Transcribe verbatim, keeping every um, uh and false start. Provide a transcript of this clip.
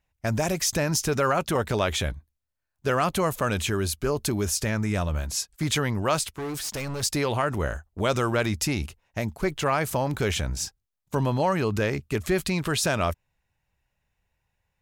And that extends to their outdoor collection. Their outdoor furniture is built to withstand the elements, featuring rust-proof stainless steel hardware, weather-ready teak, and quick-dry foam cushions. For Memorial Day, get fifteen percent off.